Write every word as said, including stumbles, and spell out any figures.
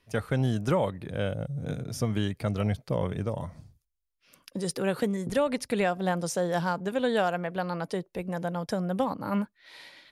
genidrag eh, som vi kan dra nytta av idag? Det stora genidraget skulle jag väl ändå säga hade väl att göra med bland annat utbyggnaden av tunnelbanan.